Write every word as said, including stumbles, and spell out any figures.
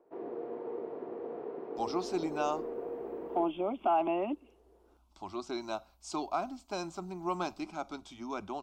Bonjour, Selina. Bonjour, Simon. Bonjour, Selina. So I understand something romantic happened to you. I don't